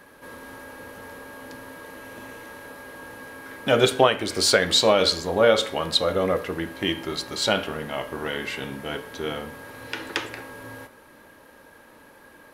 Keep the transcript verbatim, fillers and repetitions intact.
Now this blank is the same size as the last one, so I don't have to repeat this, the centering operation, but uh,